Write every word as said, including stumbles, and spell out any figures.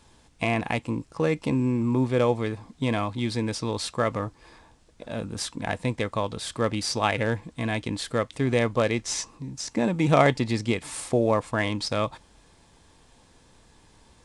and I can click and move it over, you know, using this little scrubber. Uh, this, I think they're called a scrubby slider, and I can scrub through there, but it's it's gonna be hard to just get four frames. So